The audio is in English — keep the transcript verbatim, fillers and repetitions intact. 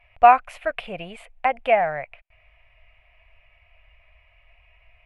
Box for Kitties at Garrick.